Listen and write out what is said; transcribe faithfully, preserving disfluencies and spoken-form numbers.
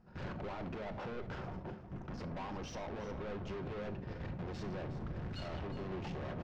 wide gap hook, some Bomber saltwater braid jig head, and this is a uh, Houdini shad.